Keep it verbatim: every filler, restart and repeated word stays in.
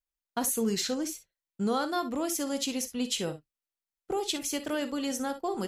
Ослышалась, но она бросила через плечо. Впрочем, все трое были знакомы,